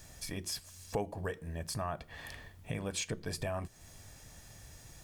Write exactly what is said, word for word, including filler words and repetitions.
It's folk written. It's not, hey, let's strip this down